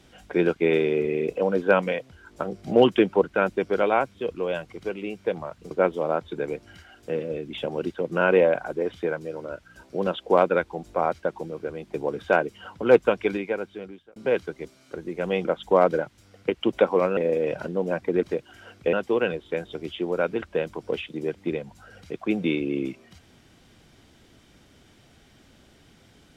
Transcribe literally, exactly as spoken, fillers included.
credo che è un esame molto importante per la Lazio, lo è anche per l'Inter, ma in questo caso la Lazio deve eh, diciamo ritornare ad essere almeno una, una squadra compatta come ovviamente vuole Sarri. Ho letto anche le dichiarazioni di Luis Alberto che praticamente la squadra è tutta con la, eh, a nome anche del allenatore, nel senso che ci vorrà del tempo, poi ci divertiremo e quindi